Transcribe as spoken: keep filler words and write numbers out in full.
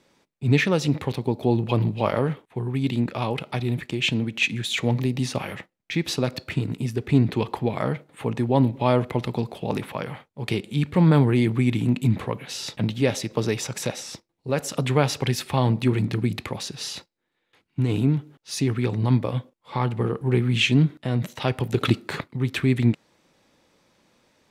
Initializing protocol called OneWire for reading out identification which you strongly desire. Chip select pin is the pin to acquire for the OneWire protocol qualifier. Okay, EEPROM memory reading in progress. And yes, it was a success. Let's address what is found during the read process. Name, serial number, hardware revision, and type of the click. Retrieving